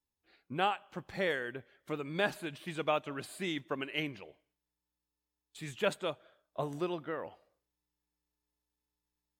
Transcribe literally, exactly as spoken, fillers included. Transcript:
not prepared for the message she's about to receive from an angel. She's just a, a little girl.